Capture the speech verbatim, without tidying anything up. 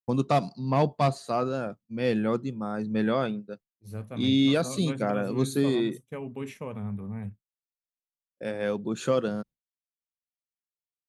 Quando tá mal passada, melhor demais, melhor ainda. Exatamente. E No no assim, nós cara, brasileiros falamos você que é o boi chorando, né. é, o boi chorando.